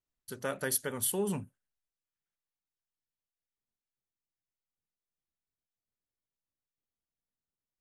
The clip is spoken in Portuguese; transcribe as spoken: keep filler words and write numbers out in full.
Você tá, tá esperançoso?